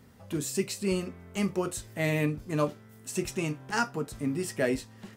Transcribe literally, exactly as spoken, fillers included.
to sixteen inputs and, you know, sixteen outputs in this case,